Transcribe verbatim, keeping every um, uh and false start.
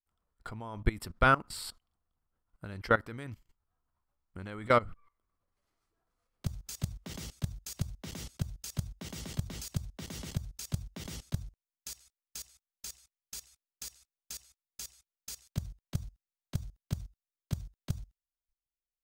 Command B to bounce, and then drag them in. And there we go.